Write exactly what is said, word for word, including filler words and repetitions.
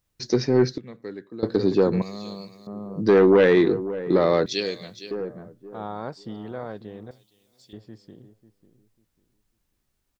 Usted se ha visto una película que se llama The Whale, la ballena. Ah, sí, la ballena. Sí, sí, sí.